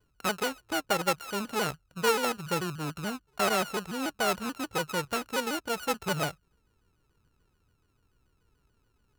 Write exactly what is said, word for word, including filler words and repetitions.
अगस्त्य पर्वत श्रृंखला दुर्लभ जड़ी बूटियों और औषधीय पौधों की प्रचुरता के लिए प्रसिद्ध है।